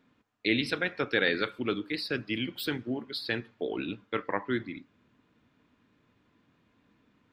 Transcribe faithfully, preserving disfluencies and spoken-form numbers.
Elisabetta Teresa fu la duchessa di Luxembourg-Saint-Pol per proprio diritto.